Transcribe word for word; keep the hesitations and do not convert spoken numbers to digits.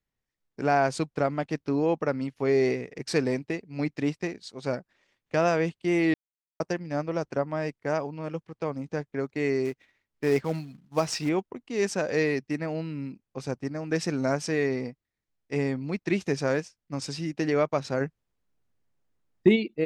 La subtrama que tuvo para mí fue excelente, muy triste. O sea, cada vez que va terminando la trama de cada uno de los protagonistas, creo que te deja un vacío porque esa, eh, tiene un, o sea, tiene un desenlace eh, muy triste, ¿sabes? No sé si te llegó a pasar. Sí,